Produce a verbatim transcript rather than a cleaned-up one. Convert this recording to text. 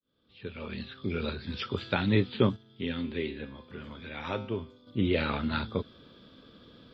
Čurovinsku železničku stanicu i onda idemo prema gradu i ja onako